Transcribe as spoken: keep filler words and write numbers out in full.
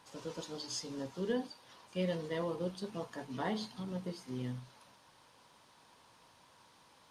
de totes les assignatures, que eren deu o dotze pel cap baix el mateix dia.